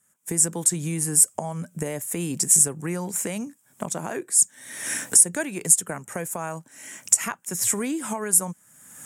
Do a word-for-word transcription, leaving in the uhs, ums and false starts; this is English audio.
visible to users on their feed. This is a real thing, not a hoax. So go to your Instagram profile, tap the three horizontal